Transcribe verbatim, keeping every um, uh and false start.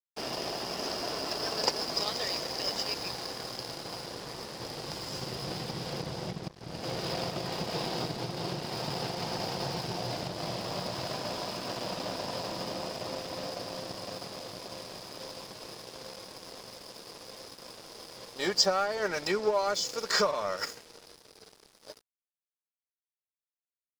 New tire and a new wash for the car.